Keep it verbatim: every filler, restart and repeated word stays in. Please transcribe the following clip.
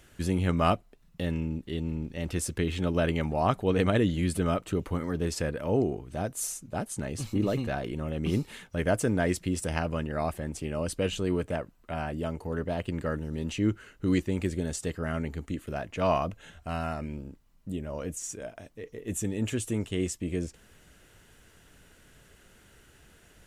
using him up in in anticipation of letting him walk. Well, they might have used him up to a point where they said, oh, that's that's nice. We like that. You know what I mean? Like, that's a nice piece to have on your offense, you know, especially with that uh, young quarterback in Gardner Minshew, who we think is going to stick around and compete for that job. Um, you know, it's uh, it's an interesting case because